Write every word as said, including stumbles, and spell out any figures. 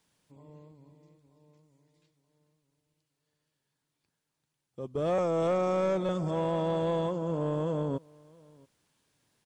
بلها